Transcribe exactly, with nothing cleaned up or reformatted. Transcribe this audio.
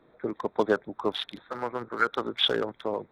tylko powiat łukowski. Samorząd powiatowy przejął to